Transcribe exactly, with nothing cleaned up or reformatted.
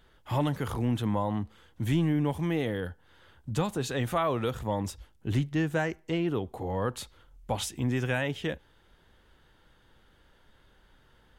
Hanneke Groenteman, wie nu nog meer? Dat is eenvoudig, want Liedewij Edelkoort past in dit rijtje.